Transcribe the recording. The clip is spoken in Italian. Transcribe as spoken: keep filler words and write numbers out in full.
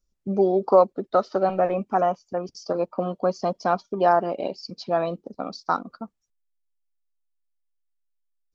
buco piuttosto che andare in palestra, visto che comunque sto iniziando a studiare e sinceramente sono stanca.